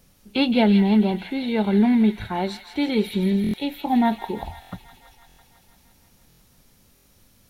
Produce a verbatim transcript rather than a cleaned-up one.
Également dans plusieurs longs métrages, téléfilms et formats courts.